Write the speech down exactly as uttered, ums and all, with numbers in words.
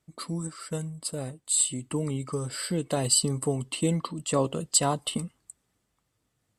出生在其中一个世代信奉天主教的家庭。